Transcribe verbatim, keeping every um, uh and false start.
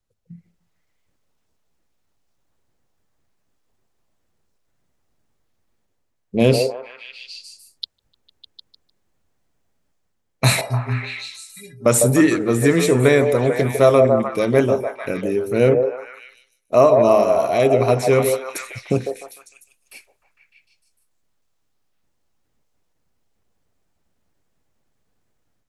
ماشي. بس دي بس دي مش أمنية، انت ممكن فعلا تعملها يعني، فاهم؟ اه، ما عادي، ما حدش يعرف.